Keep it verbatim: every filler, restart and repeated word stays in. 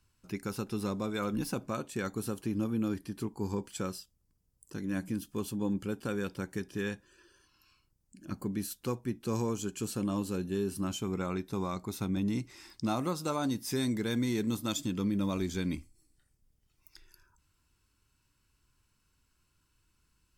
Týka sa to zábavy, ale mne sa páči, ako sa v tých novinových titulkoch občas tak nejakým spôsobom pretavia také tie akoby stopy toho, že čo sa naozaj deje s našou realitou a ako sa mení. Na odovzdávaní cien Grammy jednoznačne dominovali ženy.